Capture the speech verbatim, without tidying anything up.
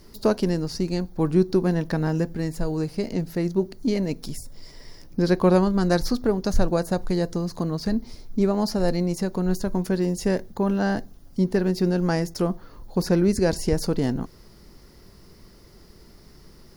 A quienes nos siguen por YouTube en el canal de Prensa U D G, en Facebook y en X. Les recordamos mandar sus preguntas al WhatsApp que ya todos conocen y vamos a dar inicio con nuestra conferencia con la intervención del maestro José Luis García Soriano.